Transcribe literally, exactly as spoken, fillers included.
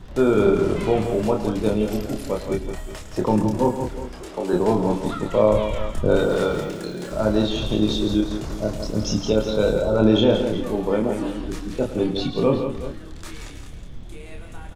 Euh, bon, pour moi, c'est le dernier recours, parce que c'est comme le drogue, comme des drogues, donc il ne faut pas euh, aller chez, chez un, un psychiatre à la légère, il faut vraiment un psychiatre et un psychologue.